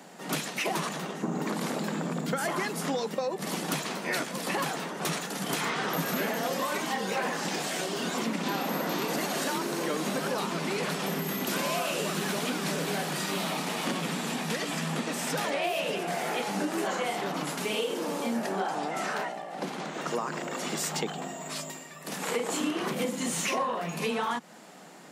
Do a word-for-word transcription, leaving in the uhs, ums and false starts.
Try again, Slowpoke. Tick-tock goes the clock. This is so easy. It moves in. Bathed in blood. Clock is ticking. The team is destroyed beyond...